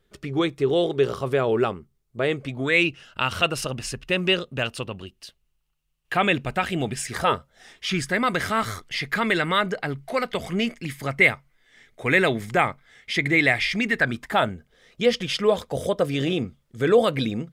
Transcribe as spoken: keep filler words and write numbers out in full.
פיגועי טרור ברחבי העולם, בהם פיגועי ה-אחד עשר בספטמבר בארצות הברית. קאמל פתח עמו בשיחה שהסתיימה בכך שקאמל למד על כל התוכנית לפרטיה, כולל העובדה שכדי להשמיד את המתקן יש לשלוח כוחות אוויריים ולא רגלים